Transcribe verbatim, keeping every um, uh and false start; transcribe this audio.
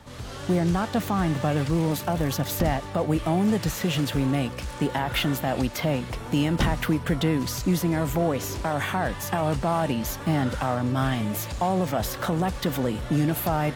We are not defined by the rules others have set, but we own the decisions we make, the actions that we take, the impact we produce, using our voice, our hearts, our bodies, and our minds. All of us, collectively, unified,